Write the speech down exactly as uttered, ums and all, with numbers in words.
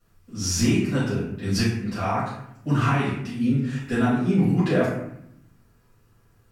segnete den siebten Tag und heiligte ihn, denn an ihm ruhte er